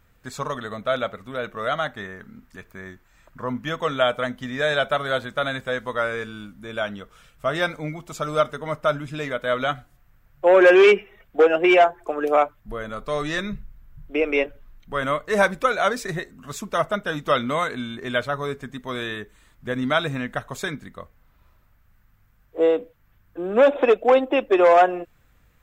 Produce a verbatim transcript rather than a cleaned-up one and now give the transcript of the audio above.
Este zorro que le contaba en la apertura del programa, que este, rompió con la tranquilidad de la tarde valletana en esta época del, del año. Fabián, un gusto saludarte. ¿Cómo estás? Luis Leiva te habla. Hola Luis, buenos días, ¿cómo les va? Bueno, ¿todo bien? Bien, bien. Bueno, es habitual, a veces resulta bastante habitual, ¿no? El, el hallazgo de este tipo de, de animales en el casco céntrico. Eh, no es frecuente, pero han